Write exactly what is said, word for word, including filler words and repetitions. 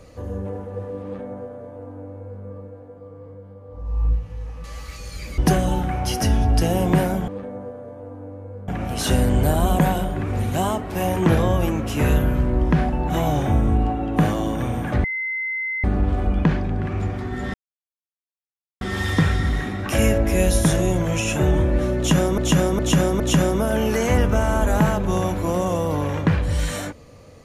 딱히 들 때면 이제 나라 내 앞에 놓인 길 oh, oh. 깊게 숨을 쉬어 저, 저, 저, 저 멀리 바라보고